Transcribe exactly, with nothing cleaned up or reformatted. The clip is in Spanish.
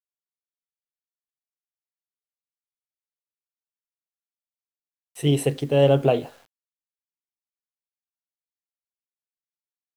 Sí, cerquita de la playa.